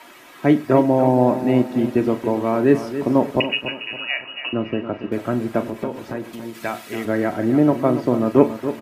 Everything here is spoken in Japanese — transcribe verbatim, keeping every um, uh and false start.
はい、どうも、ねえ聞いてぞ小川です。このポロポロの生活で感じたこと、最近見た映画やアニメの感想など、